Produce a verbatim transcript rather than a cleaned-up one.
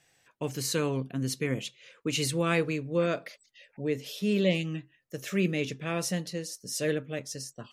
of the soul and the spirit, which is why we work with healing the three major power centers, the solar plexus, the